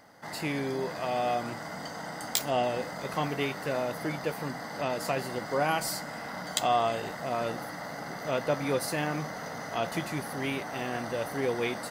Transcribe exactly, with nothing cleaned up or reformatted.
to um, uh, accommodate uh, three different uh, sizes of brass, uh, uh, uh, W S M, uh, two two three, and uh, three oh eight